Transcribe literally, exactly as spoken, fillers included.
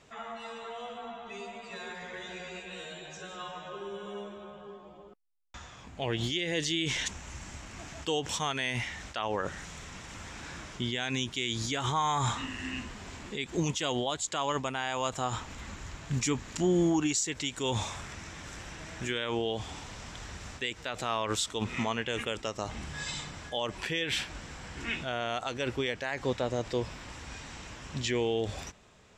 और ये है जी तोपखाने टावर, यानी कि यहाँ एक ऊंचा वॉच टावर बनाया हुआ था जो पूरी सिटी को जो है वो देखता था और उसको मॉनिटर करता था। और फिर आ, अगर कोई अटैक होता था तो जो